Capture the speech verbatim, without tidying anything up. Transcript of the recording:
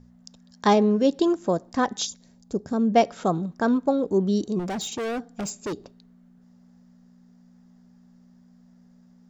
I am waiting for Tahj to come back from Kampong Ubi Industrial Estate.